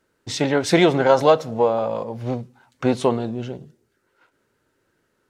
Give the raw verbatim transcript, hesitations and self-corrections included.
серьезный разлад в, в оппозиционное движение.